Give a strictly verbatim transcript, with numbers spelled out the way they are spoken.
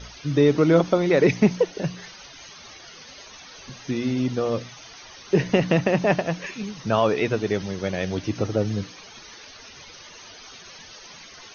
de problemas familiares. Sí, no. No, esa sería muy buena, es muy chistosa también.